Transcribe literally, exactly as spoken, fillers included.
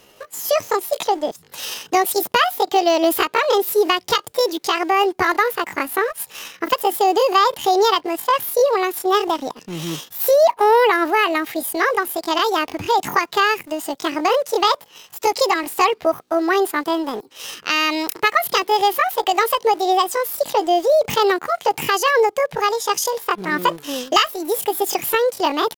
sur son cycle de vie. Donc, ce qui se passe, c'est que le, le sapin, même s'il va capter du carbone pendant sa croissance, en fait, ce C O deux va être émis à l'atmosphère si on l'incinère derrière. Mmh. Si on l'envoie à l'enfouissement, dans ces cas-là, il y a à peu près trois quarts de ce carbone qui va être stocké dans le sol pour au moins une centaine d'années. Euh, par contre, ce qui est intéressant, c'est que dans cette modélisation cycle de vie, ils prennent en compte le trajet en auto pour aller chercher le sapin. Mmh. En fait, là, ils disent que c'est sur cinq kilomètres.